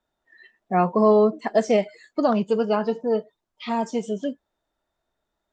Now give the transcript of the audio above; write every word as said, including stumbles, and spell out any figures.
然后过后他，而且不懂你知不知道，就是他其实是